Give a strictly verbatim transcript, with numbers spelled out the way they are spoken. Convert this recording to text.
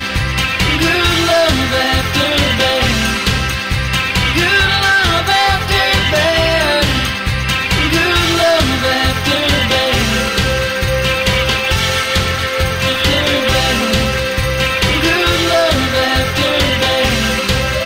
Good love after bad. Good love after bad. Good love after bad. After bad. Good love after bad.